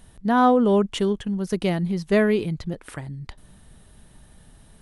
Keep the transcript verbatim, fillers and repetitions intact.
Now Lord Chiltern was again his very intimate friend.